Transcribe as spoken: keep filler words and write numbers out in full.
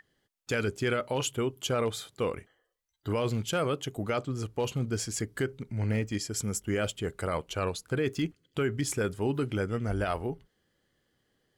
Тя датира още от Чарлз втори. Това означава, че когато започнат да се секат монети с настоящия крал Чарлз трети, той би следвало да гледа наляво